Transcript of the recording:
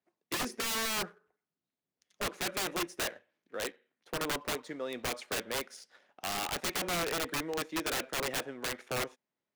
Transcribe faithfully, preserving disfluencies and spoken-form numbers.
is there, look, Fred VanVleet's there, right? twenty-one point two million bucks Fred makes. Uh, I think I'm in agreement with you that I'd probably have him ranked fourth